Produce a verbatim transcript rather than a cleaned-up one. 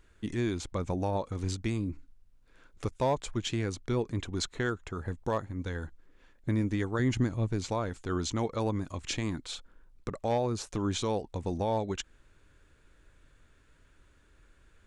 He is by the law of his being. The thoughts which he has built into his character have brought him there, and in the arrangement of his life there is no element of chance, but all is the result of a law which